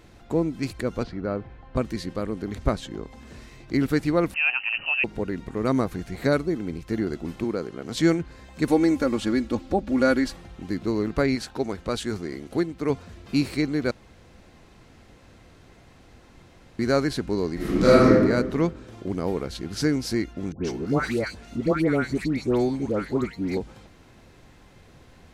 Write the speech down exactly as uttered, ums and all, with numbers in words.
con discapacidad participaron del espacio. El festival fue por el programa Festejar del Ministerio de Cultura de la Nación, que fomenta los eventos populares de todo el país como espacios de encuentro y generación. Se pudo disfrutar de teatro, una obra circense, un show de magia y varios lanzamientos unir al colectivo